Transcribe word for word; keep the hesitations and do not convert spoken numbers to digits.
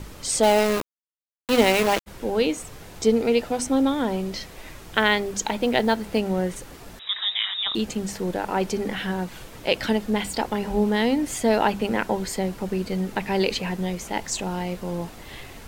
So, you know, like, boys didn't really cross my mind. And I think another thing was eating disorder. I didn't have, it kind of messed up my hormones. So I think that also probably didn't, like, I literally had no sex drive or